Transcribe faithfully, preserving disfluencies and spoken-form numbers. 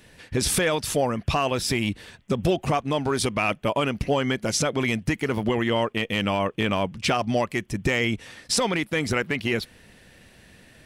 his failed foreign policy. The bullcrap numbers about the unemployment, that's not really indicative of where we are in, in our in our job market today. So many things that I think he has